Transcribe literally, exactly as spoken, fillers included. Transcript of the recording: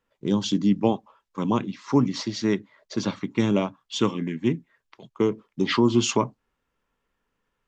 Et on se dit, bon, vraiment, il faut laisser ces, ces Africains-là se relever pour que les choses soient.